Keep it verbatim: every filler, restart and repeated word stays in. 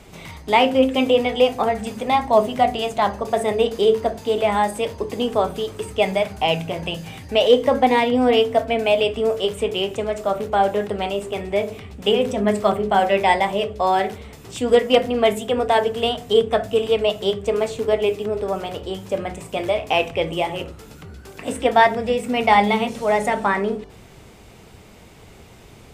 Light weight container लें और जितना कॉफ़ी का टेस्ट आपको पसंद है एक कप के लिहाज से उतनी कॉफ़ी इसके अंदर ऐड कर दें। मैं एक कप बना रही हूँ और एक कप में मैं लेती हूँ एक से डेढ़ चम्मच कॉफ़ी पाउडर, तो मैंने इसके अंदर डेढ़ चम्मच कॉफ़ी पाउडर डाला है। और शुगर भी अपनी मर्ज़ी के मुताबिक लें। एक कप के लिए मैं एक चम्मच शुगर लेती हूँ, तो वह मैंने एक चम्मच इसके अंदर ऐड कर दिया है। इसके बाद मुझे इसमें डालना है थोड़ा सा पानी।